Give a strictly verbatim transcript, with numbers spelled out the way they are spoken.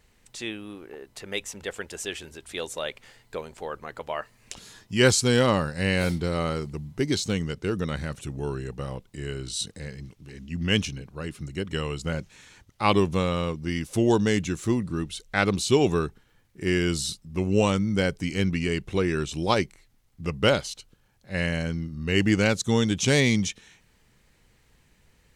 to to make some different decisions, it feels like, going forward, Michael Barr. Yes, they are. And uh, the biggest thing that they're going to have to worry about is, and, and you mentioned it right from the get-go, is that out of uh, the four major food groups, Adam Silver is the one that the N B A players like the best. And maybe that's going to change